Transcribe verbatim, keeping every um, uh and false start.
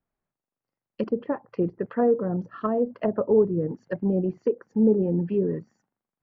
It attracted the program's highest ever audience of nearly six million viewers.